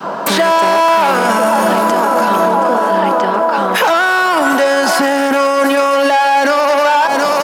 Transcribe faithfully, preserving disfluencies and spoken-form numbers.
I'm dancing on your light, oh, I know.